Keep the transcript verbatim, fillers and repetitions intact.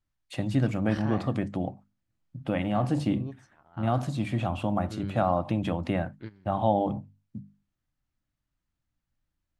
前期的准备工作特别太多。对，你要自己，你你要自己去想说买机嗯票、订酒店，然嗯后